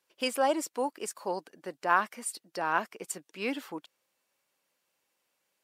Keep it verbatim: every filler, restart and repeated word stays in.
His latest book is called The Darkest Dark. It's a beautiful